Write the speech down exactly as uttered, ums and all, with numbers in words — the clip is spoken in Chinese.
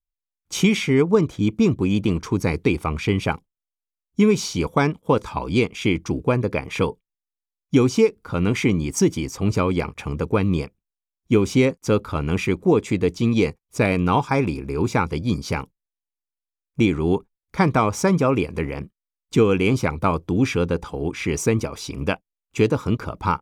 其实问题并不一定出在对方身上，因为喜欢或讨厌是主观的感受，有些可能是你自己从小养成的观念，有些则可能是过去的经验在脑海里留下的印象。例如，看到三角脸的人，就联想到毒蛇的头是三角形的，觉得很可怕。